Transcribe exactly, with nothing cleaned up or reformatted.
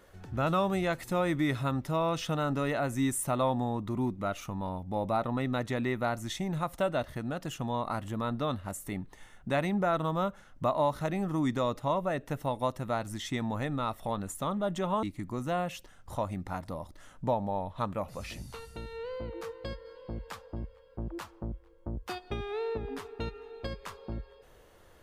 به نام یکتای بی همتا. شنونده‌های عزیز سلام و درود بر شما. با برنامه مجله ورزشی این هفته در خدمت شما ارجمندان هستیم. در این برنامه به آخرین رویدادها و اتفاقات ورزشی مهم افغانستان و جهانی که گذشت خواهیم پرداخت. با ما همراه باشیم.